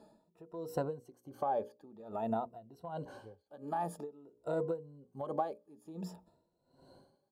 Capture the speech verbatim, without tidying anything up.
triple seven sixty-five to their lineup, and this one, yes. a nice little urban motorbike, it seems.